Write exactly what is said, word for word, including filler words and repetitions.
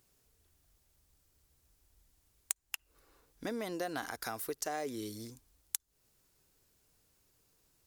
Memenda na akamfo taa yɛ eyi.